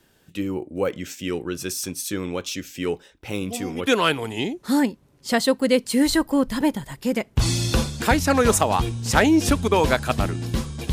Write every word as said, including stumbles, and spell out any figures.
Do what you feel resistance to and what you feel pain to. 見てないのに？はい、社食で昼食を食べただけで。会社の良さは社員食堂が語る。